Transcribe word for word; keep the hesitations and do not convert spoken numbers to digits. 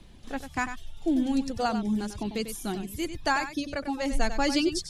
para ficar com muito glamour nas competições. E está aqui para conversar com a gente